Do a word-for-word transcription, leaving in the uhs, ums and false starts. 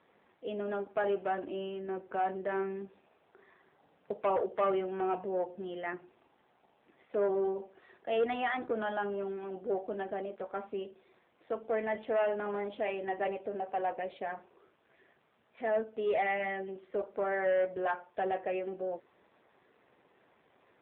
Ino nagpaliban, eh, nagkandang upaw-upaw yung mga buhok nila. So, kaya inayaan ko na lang yung buhok ko na ganito kasi super natural naman siya, eh, na ganito na talaga siya. Healthy and super black talaga yung buhok.